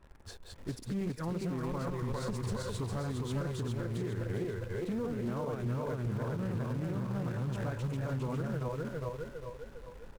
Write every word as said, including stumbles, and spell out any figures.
It's being honestly alive with society was actually weird. Do you know that now, like now, like now, my hunchback and my daughter, daughter, daughter, daughter.